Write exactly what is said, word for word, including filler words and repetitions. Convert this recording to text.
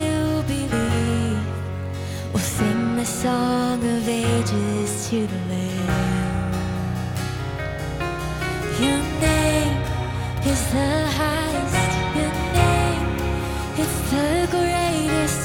You believe we'll sing the song of ages to the Lamb. Your name is the highest. Your name, it's the greatest.